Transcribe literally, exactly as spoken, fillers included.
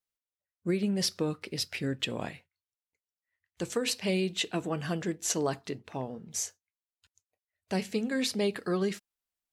Reading this book is pure joy. The first page of one hundred selected poems. Thy fingers make early